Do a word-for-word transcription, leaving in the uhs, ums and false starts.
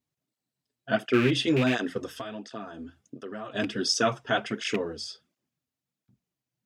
After reaching land for the final time, the route enters South Patrick Shores.